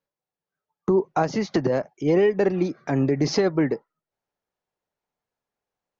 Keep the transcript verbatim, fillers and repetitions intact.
To assist the elderly and disabled.